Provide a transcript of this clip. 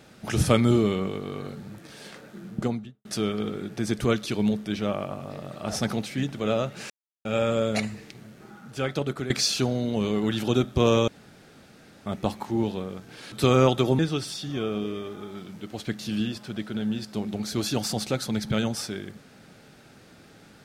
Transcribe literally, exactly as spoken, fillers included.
Donc le fameux euh, gambit euh, des étoiles qui remonte déjà à, à cinquante-huit, voilà. Euh, directeur de collection euh, au livre de poche, un parcours euh, auteur de romans, mais aussi euh, de prospectiviste, d'économiste. Donc, donc c'est aussi en ce sens-là que son expérience est